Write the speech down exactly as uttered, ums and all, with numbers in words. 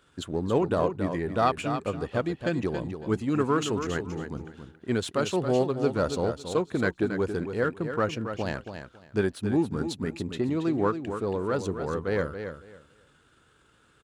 will no doubt be the adoption of the heavy pendulum with universal joint movement in a special hold of the vessel so connected with an air compression plant that its movements may continually work to fill a reservoir of air.